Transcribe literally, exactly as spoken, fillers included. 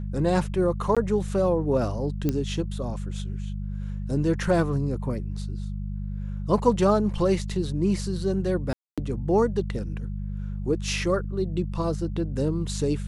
and after a cordial farewell to the ship's officers and their traveling acquaintances, Uncle John placed his nieces and their baggage aboard the tender, which shortly deposited them safe